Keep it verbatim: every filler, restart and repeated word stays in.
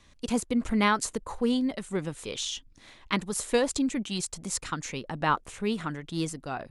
It has been pronounced the queen of river fish and was first introduced to this country about three hundred years ago.